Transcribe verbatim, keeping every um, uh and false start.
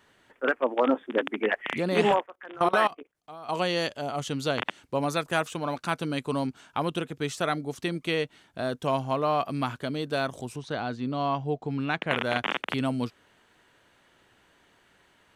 رفع افغان صورت بگیره. یعنی حالا آقای هاشمزایی با معذرت که حرف شما را قطع میکنم، همونطور که پیشتر هم گفتیم که تا حالا محکمه در خصوص از اینا حکم نکرده که اینا مج...